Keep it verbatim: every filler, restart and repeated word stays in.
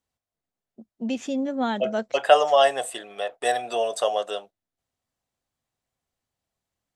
Bir filmi vardı Bak bak bakalım aynı film mi? Benim de unutamadığım.